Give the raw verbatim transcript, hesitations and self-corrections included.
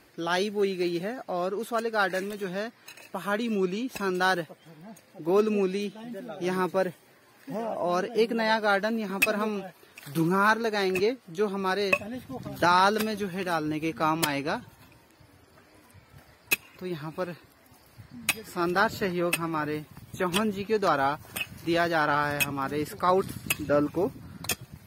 Live बोई गई है और उस वाले गार्डन में जो है पहाड़ी मूली, शानदार गोल मूली यहाँ पर है। और एक नया गार्डन यहाँ पर हम धुंगार लगाएंगे जो हमारे दाल में जो है डालने के काम आएगा। तो यहाँ पर शानदार सहयोग हमारे चौहान जी के द्वारा दिया जा रहा है हमारे स्काउट दल को।